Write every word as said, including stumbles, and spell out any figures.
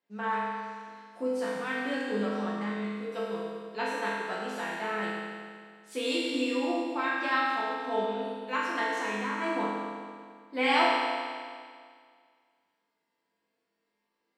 มา คุณสามารถเลือกตัวละครได้ คุณกำหนดลักษณะอุปนิสัยได้ สีผิว ความยาวของผม ลักษณะนิสัยได้หมด แล้ว